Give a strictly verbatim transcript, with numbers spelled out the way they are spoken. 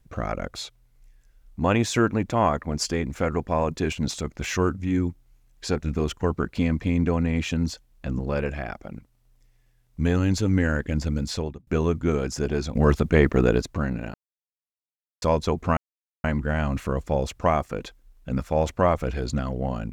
products. Money certainly talked when state and federal politicians took the short view, accepted those corporate campaign donations, and let it happen. Millions of Americans have been sold a bill of goods that isn't worth the paper that it's printed on. It's also prime ground for a false prophet, and the false prophet has now won.